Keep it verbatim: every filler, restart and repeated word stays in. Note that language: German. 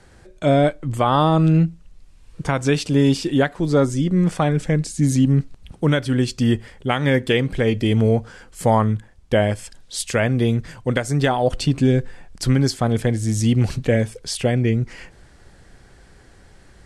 äh, waren tatsächlich Yakuza sieben, Final Fantasy sieben und natürlich die lange Gameplay-Demo von Death Stranding. Und das sind ja auch Titel, zumindest Final Fantasy sieben und Death Stranding,